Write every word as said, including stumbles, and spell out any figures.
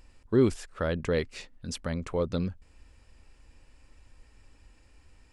"Ruth!" cried Drake, and sprang toward them.